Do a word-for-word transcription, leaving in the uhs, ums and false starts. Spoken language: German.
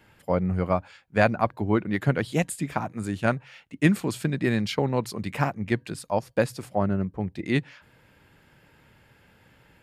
Freunde und Hörer werden abgeholt und ihr könnt euch jetzt die Karten sichern. Die Infos findet ihr in den Shownotes und die Karten gibt es auf bestefreundinnen punkt de.